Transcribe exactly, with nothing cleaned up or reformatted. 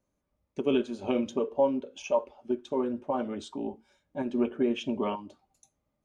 The village is home to a pond, shop, Victorian primary school and a recreation ground.